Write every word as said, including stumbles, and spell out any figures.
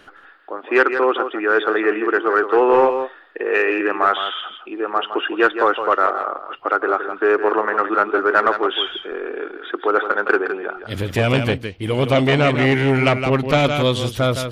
conciertos, actividades al aire libre sobre todo, eh, y demás y demás cosillas pues para pues para que la gente por lo menos durante el verano pues eh, se pueda estar entretenida. Efectivamente. Y luego también abrir la puerta a todas estas